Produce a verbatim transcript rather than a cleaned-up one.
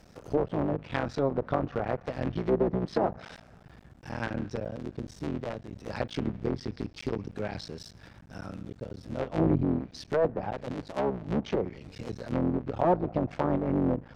Fortuna canceled the contract, and he did it himself. And uh, you can see that it actually basically killed the grasses, um, because not only he spread that, and it's all mutating. It, I mean, you hardly can find any